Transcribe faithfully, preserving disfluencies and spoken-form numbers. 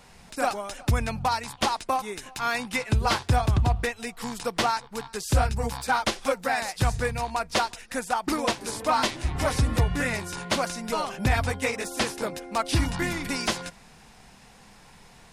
When them bodies pop up, yeah. I ain't getting locked up. My Bentley cruise the block with the sunroof top. Hood rats jumping on my jock, cause I blew up the spot. Crushing your bins, crushing your navigator system. My Q B piece